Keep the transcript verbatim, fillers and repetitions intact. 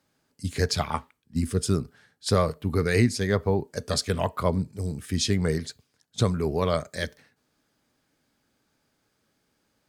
i Katar lige for tiden. Så du kan være helt sikker på, at der skal nok komme nogle phishing mails, som lover dig, at